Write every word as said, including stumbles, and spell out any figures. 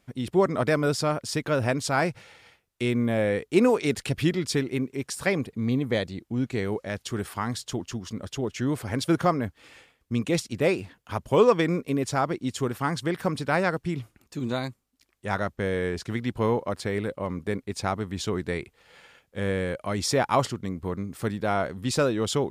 i spurten, og dermed så sikrede han sig en, øh, endnu et kapitel til en ekstremt mindeværdig udgave af Tour de France to tusind toogtyve for hans vedkommende. Min gæst i dag har prøvet at vinde en etape i Tour de France. Velkommen til dig, Jakob Pihl. Tusind tak. Jakob, øh, skal vi ikke lige prøve at tale om den etape, vi så i dag? Øh, og især afslutningen på den, fordi der, vi sad jo og så